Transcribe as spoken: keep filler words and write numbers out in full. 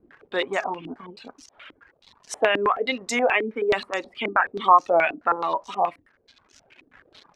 but yeah, oh my contrast. So I didn't do anything yesterday. I just came back from Harper at about half